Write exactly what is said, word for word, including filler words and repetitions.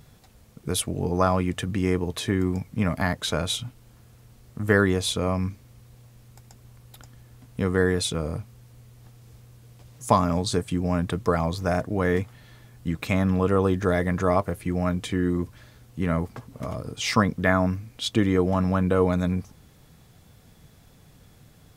This will allow you to be able to, you know, access various, um, you know, various uh, files if you wanted to browse that way. You can literally drag and drop if you want to, you know, uh, shrink down Studio One window and then